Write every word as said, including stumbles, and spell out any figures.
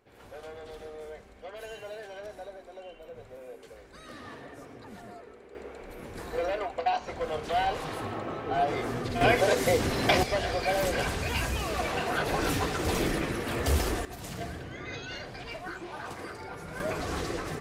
Le dan un básico normal. Ahí. Un básico cada vez.